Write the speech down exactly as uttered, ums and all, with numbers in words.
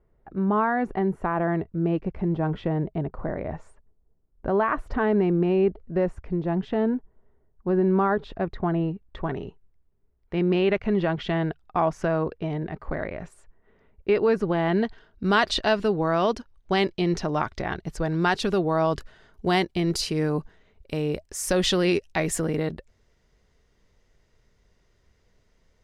Mars and Saturn make a conjunction in Aquarius. The last time they made this conjunction was in March of twenty twenty. They made a conjunction also in Aquarius. It was when much of the world went into lockdown. It's when much of the world went into a socially isolated